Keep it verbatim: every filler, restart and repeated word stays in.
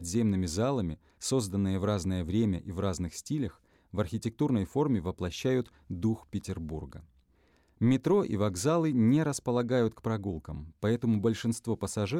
Подземными залами, созданные в разное время и в разных стилях, в архитектурной форме воплощают дух Петербурга. Метро и вокзалы не располагают к прогулкам, поэтому большинство пассажиров